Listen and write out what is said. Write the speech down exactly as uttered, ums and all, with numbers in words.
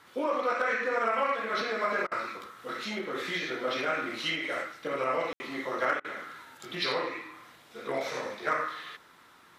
Uno può trattare il tema della morte che non sia matematico, ma il chimico e il fisico, immaginatevi in chimica, il tema della morte in chimica organica, tutti i giorni lo affronti, no?